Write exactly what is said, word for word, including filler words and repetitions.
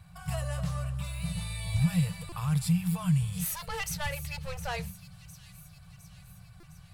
with R J Vani. Super Hits ninety-three point five.